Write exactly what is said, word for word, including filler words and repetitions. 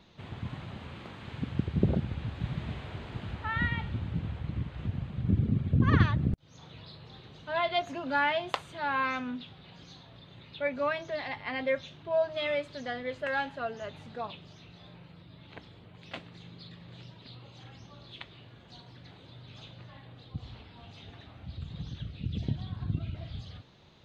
Let's go, guys. Um, we're going to another pool nearest to the restaurant, so let's go.